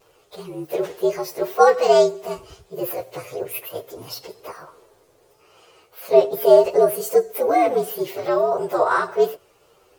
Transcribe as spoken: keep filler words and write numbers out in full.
Und dich kannst du darauf vorbereiten, wie das etwa aussieht in einem Spital. Es freut mich sehr, hörst du zu, wir sind froh und auch angewiesen,